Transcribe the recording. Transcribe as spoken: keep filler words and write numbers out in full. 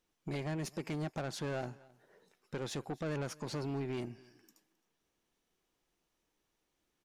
Megan es pequeña para su edad, pero se ocupa de las cosas muy bien.